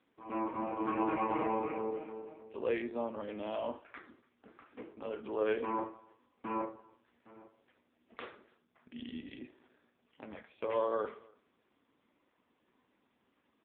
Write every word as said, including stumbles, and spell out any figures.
Delay's on right now. Another delay. The M X R